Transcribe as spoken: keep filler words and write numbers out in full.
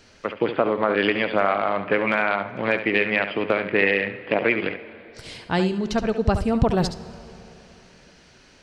respuesta a los madrileños a, ante una, una epidemia absolutamente terrible. Hay mucha preocupación por las